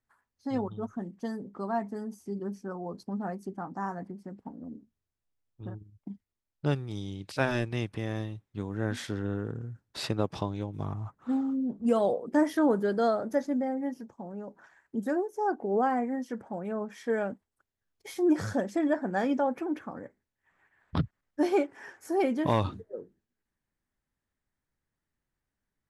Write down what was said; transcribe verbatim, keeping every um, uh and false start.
所以我就嗯很珍格外珍惜，就是我从小一起长大的这些朋友们。对。嗯，那你在那边有认识新的朋友吗？嗯，有，但是我觉得在这边认识朋友，你觉得在国外认识朋友是，就是你很甚至很难遇到正常人，所以所以就是哦，